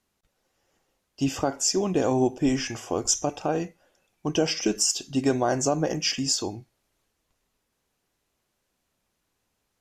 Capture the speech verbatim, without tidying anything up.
Die Fraktion der Europäischen Volkspartei unterstützt die Gemeinsame Entschließung.